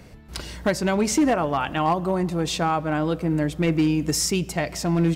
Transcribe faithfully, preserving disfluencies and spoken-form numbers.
All right, so now we see that a lot. Now I'll go into a shop and I look and there's maybe the C-Tech, someone who's